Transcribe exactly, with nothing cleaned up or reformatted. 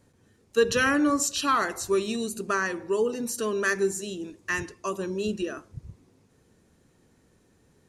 The journal's charts were used by Rolling Stone magazine and other media.